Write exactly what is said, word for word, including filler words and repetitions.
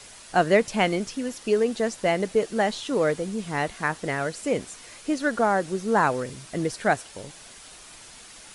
Of their tenant he was feeling just then a bit less sure than he had half an hour since. His regard was lowering and mistrustful.